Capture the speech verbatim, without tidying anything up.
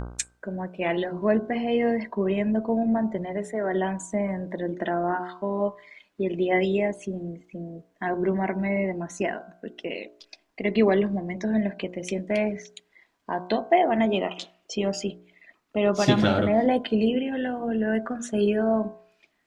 Como que a los golpes he ido descubriendo cómo mantener ese balance entre el trabajo y el día a día sin, sin abrumarme demasiado, porque creo que igual los momentos en los que te sientes a tope van a llegar, sí o sí. Pero para Sí, claro. mantener el equilibrio lo, lo he conseguido